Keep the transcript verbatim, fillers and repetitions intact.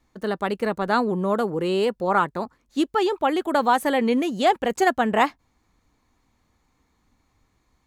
பள்ளிக்கூடத்துல படிக்கறப்ப தான் உன்னோட ஒரே போராட்டம். இப்பயும் பள்ளிக்கூட வாசல்ல நின்னு ஏன் பிரச்சனை பண்ற?